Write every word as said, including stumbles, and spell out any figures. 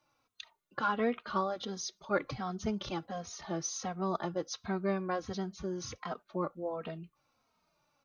Goddard College's Port Townsend campus hosts several of its program residences at Fort Walton.